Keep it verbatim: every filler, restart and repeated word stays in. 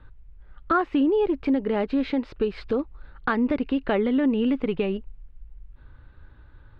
ఆ సీనియర్ ఇచ్చిన గ్రాడ్యుయేషన్ స్పీచ్తో అందరికీ కళ్ళల్లో నీళ్లు తిరిగాయి.